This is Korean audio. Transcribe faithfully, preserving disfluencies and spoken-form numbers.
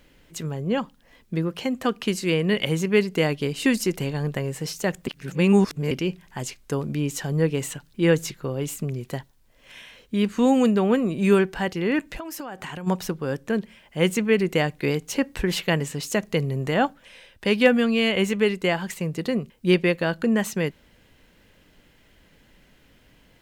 있지만요. 미국 켄터키주에 있는 에즈베리 대학의 휴지 대강당에서 시작된 맹우멜이 아직도 미 전역에서 이어지고 있습니다. 이 부흥운동은 이월 팔일 평소와 다름없어 보였던 에즈베리 대학교의 채플 시간에서 시작됐는데요. 백여 명의 에즈베리 대학 학생들은 예배가 끝났음에